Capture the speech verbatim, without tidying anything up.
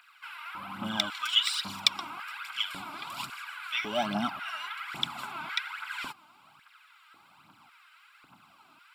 uh, which is, you know, figure that out.